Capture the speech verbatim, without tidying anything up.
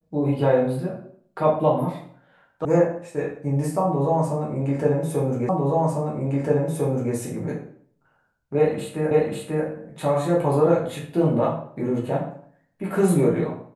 bu hikayemizde. Kaplan var. Ve işte Hindistan da o zaman sana İngiltere'nin sömürgesi. O zaman sana İngiltere'nin sömürgesi gibi. Ve işte ve işte çarşıya pazara çıktığında yürürken bir kız görüyor.